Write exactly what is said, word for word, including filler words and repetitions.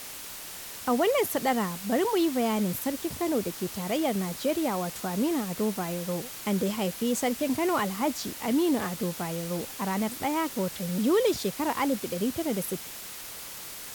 A wannan sadara bari mu yi bayanin Sarkin Kano da ke tarayyar Najeriya wato Aminu Ado Bayero. An dai haifi Sarkin Kano Alhaji Aminu Ado Bayero a ranar ɗaya ga watan Yulin shekarar alif ɗari tara da sittin.